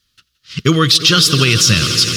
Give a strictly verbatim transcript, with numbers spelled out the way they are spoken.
It works just the way it sounds.